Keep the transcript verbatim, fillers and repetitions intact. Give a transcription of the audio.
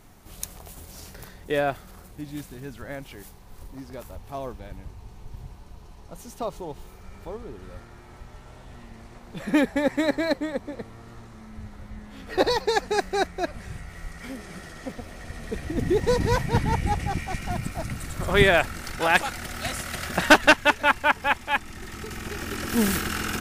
Yeah, he's used to his rancher. He's got that power banner. That's his tough little four-wheeler though. Oh yeah, black.